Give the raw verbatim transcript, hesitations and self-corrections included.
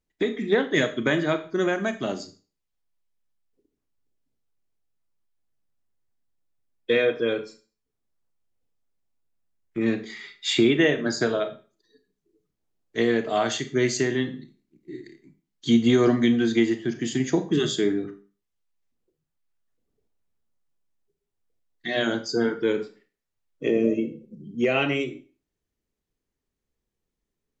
Pek güzel de yaptı. Bence hakkını vermek lazım. Evet, evet. Evet. Şeyi de mesela, evet, Aşık Veysel'in e, Gidiyorum Gündüz Gece türküsünü çok güzel söylüyor. Evet, evet, evet. Ee, yani